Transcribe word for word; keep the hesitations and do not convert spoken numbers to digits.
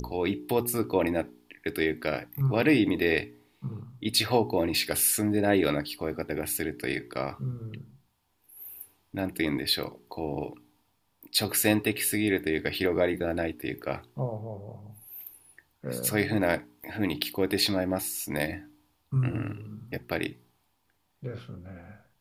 こう一方通行になるというか、うん、悪い意味で一方向にしか進んでないような聞こえ方がするというか、うん、なんと言うんでしょう、こう直線的すぎるというか広がりがないというか、えー、そういうふうな風に聞こえてしまいますね、うんうん、やっぱりですね。